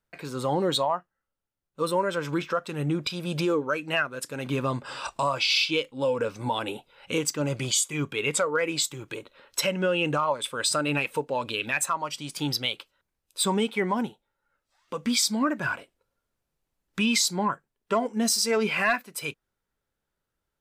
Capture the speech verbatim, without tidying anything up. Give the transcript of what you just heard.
because those owners are. Those owners are restructuring a new T V deal right now that's going to give them a shitload of money. It's going to be stupid. It's already stupid. ten million dollars for a Sunday night football game. That's how much these teams make. So make your money. But be smart about it. Be smart. Don't necessarily have to take